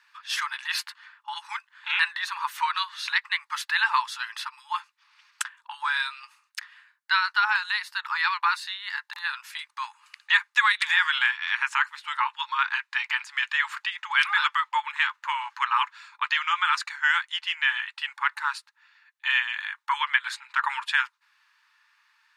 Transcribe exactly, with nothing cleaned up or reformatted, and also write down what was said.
journalist, og hun, mm. den ligesom har fundet slægtningen på Stillehavsøen Samoa. Og øh, der, der har jeg læst det, og jeg vil bare sige, at det er en fin bog. Ja, det var egentlig det, jeg ville øh, have sagt, hvis du ikke afbrød mig, at øh, Gantemir, det er jo fordi, du anmelder ja. bogen her på, på Loud, og det er jo noget, man også kan høre i din, øh, din podcast, øh, boganmeldelsen. Der kommer du til at